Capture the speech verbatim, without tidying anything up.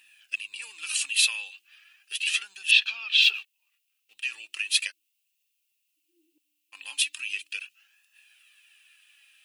In die neonlig van die saal is die vlinder skaars sigbaar op die rolprentskerm. Van langs die projektor